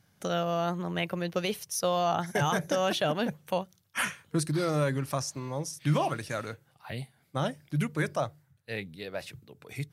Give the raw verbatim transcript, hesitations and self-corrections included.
og når vi kom ut på vift, så ja, da kjører vi på. Husker du gullfesten, Hans? Du var vel ikke her, du? Nei. Nei? Du dro på hytta? Jeg vet ikke om du dro på hytta.